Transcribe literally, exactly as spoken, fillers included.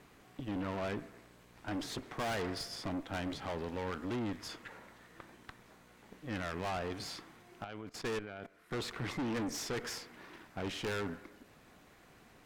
You know, I, I'm surprised sometimes how the Lord leads in our lives. I would say that First Corinthians six, I shared